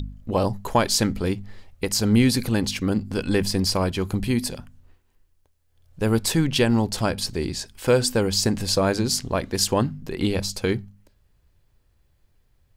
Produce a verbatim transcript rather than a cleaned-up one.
Well, quite simply, it's a musical instrument that lives inside your computer. There are two general types of these. First, there are synthesizers like this one, the E S two.